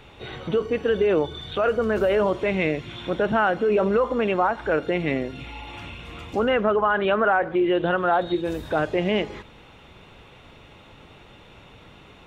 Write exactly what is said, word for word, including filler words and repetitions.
जो पितृदेव स्वर्ग में गए होते हैं वो तथा जो यमलोक में निवास करते हैं उन्हें भगवान यमराज जी जो धर्मराज जी कहते हैं